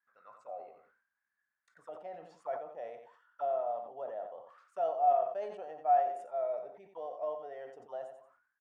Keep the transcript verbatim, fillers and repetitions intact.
then I'll tell you. So Candy was just like, okay, um, whatever. So uh, Phaedra invites uh, the people over there to bless